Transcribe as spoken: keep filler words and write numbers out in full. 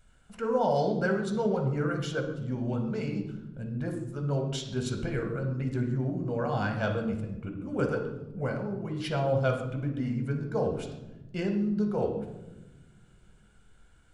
After all, there is no one here except you and me, and if the notes disappear and neither you nor I have anything to do with it, well, we shall have to believe in the ghost. In the ghost.